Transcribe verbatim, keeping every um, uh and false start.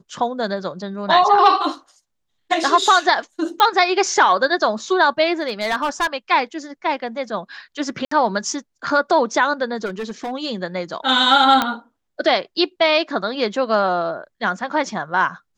冲的那种珍珠奶茶，哦、然后放在放在一个小的那种塑料杯子里面，然后上面盖就是盖个那种就是平常我们吃喝豆浆的那种就是封印的那种，啊，对，一杯可能也就个两三块钱吧。